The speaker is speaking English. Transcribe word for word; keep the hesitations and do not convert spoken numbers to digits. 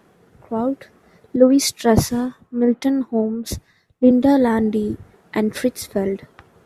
Louis Stresser, Milton Holmes, Linda Landy, and Fritz Feld.